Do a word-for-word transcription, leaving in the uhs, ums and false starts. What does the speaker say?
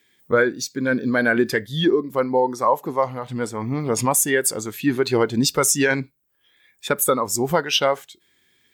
Weil ich bin dann in meiner Lethargie irgendwann morgens aufgewacht und dachte mir so, hm, was machst du jetzt? Also viel wird hier heute nicht passieren. Ich habe es dann aufs Sofa geschafft.